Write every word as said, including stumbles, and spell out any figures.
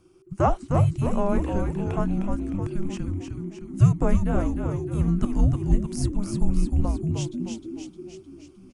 Thus may the art open upon conclusion, though by now even the old lips were wholly blanched.